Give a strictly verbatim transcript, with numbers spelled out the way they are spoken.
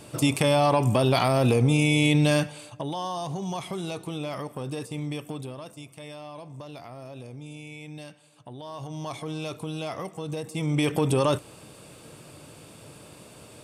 يا رب العالمين. اللهم حل كل عقدة بقدرتك يا رب العالمين. اللهم حل كل عقدة بقدرتك